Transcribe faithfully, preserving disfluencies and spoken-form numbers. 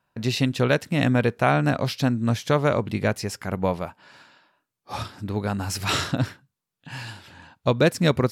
Dziesięcioletnie emerytalne oszczędnościowe obligacje skarbowe. Uch, długa nazwa. Obecnie oprocentowanie